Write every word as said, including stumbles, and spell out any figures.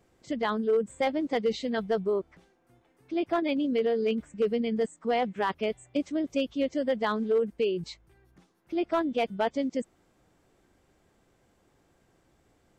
To download seventh edition of the book, click on any mirror links given in the square brackets. It will take you to the download page. Click on Get button to